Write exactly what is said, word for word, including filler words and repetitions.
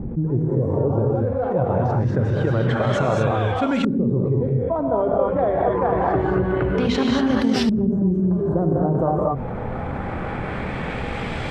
Ist zu Hause. Er weiß nicht, dass ich hier meinen Spaß habe. Für mich ist das okay. Die Champagner duschen.